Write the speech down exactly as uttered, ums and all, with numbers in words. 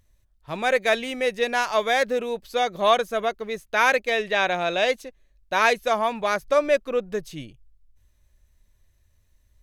हमर गलीमे जेना अवैध रूपसँ घरसभक विस्तार कयल जा रहल अछि ताहिसँ हम वास्तवमे क्रुद्ध छी।